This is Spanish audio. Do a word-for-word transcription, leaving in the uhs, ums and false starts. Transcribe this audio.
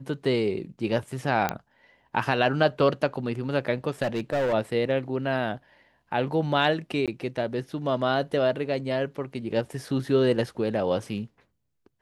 momento te llegaste a, a jalar una torta como hicimos acá en Costa Rica o hacer alguna algo mal que, que tal vez tu mamá te va a regañar porque llegaste sucio de la escuela o así?